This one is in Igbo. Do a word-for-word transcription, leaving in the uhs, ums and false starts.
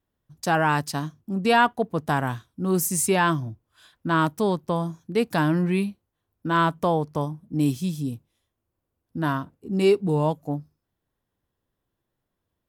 chara acha ndị a kụpụtara n'osisi ahụ na-atọ ụtọ dịka nri na-atọ ụtọ n'ehihie na na-ekpo ọkụ.